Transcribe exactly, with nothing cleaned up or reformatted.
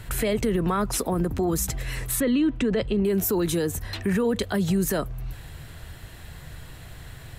felt remarks on the post. "Salute to the Indian soldiers," wrote a user.